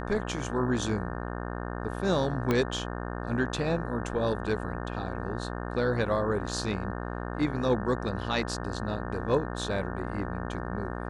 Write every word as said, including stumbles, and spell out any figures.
Pictures were resumed. The film, which, under ten or twelve different titles, Claire had already seen, even though Brooklyn Heights does not devote Saturday evening to the movie.